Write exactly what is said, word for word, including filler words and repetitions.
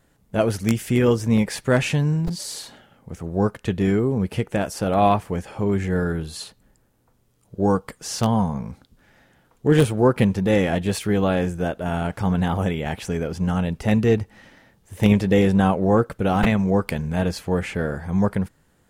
That was Lee Fields and the Expressions with Work to Do. And we kicked that set off with Hozier's Work Song. We're just working today. I just realized that uh, commonality, actually, that was not intended. The theme today is not work, but I am working, that is for sure. I'm working